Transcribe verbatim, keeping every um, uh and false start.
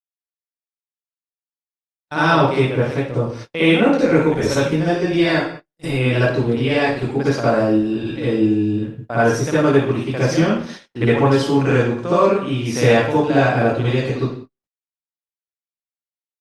Ah, ok, perfecto. Eh, no te preocupes, al final del día, eh, la tubería que ocupes para el, el- para el sistema de purificación, le pones un reductor y se acopla a la tubería que tú